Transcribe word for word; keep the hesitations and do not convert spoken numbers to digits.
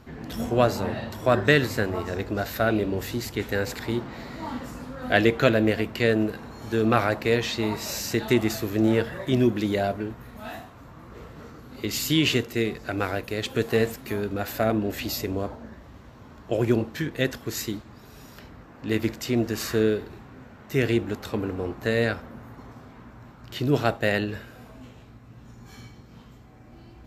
Trois ans, trois belles années avec ma femme et mon fils qui étaient inscrits à l'école américaine de Marrakech et c'était des souvenirs inoubliables. Et si j'étais à Marrakech, peut-être que ma femme, mon fils et moi aurions pu être aussi les victimes de ce terrible tremblement de terre qui nous rappelle